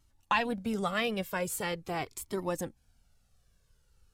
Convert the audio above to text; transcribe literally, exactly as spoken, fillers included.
I would be lying if I said that there wasn't